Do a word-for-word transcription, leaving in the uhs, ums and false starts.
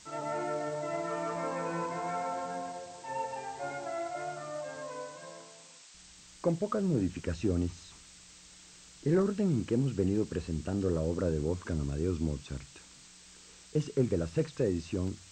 Con pocas modificaciones, el orden en que hemos venido presentando la obra de Wolfgang Amadeus Mozart es el de la sexta edición